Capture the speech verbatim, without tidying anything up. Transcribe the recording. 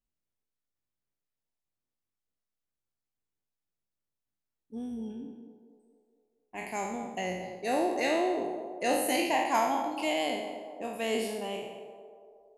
Uhum. Acalma, é. Eu eu eu sei que acalma, porque eu vejo, né